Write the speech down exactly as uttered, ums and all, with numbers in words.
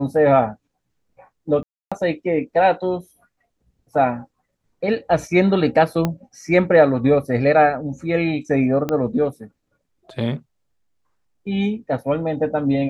Entonces, ah, lo que pasa es que Kratos, o sea, él haciéndole caso siempre a los dioses, él era un fiel seguidor de los dioses. Sí. Y casualmente también